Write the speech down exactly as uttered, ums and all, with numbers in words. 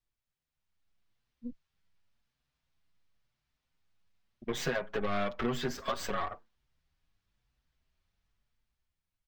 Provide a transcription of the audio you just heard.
بص، هي بتبقى بروسيس اسرع.